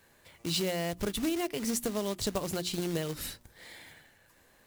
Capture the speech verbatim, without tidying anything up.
že proč by jinak existovalo třeba označení MILF?